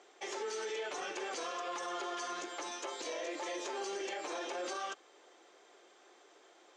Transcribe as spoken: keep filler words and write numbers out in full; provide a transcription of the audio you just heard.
सूर्य भगवान, जय जय सूर्य भगवान।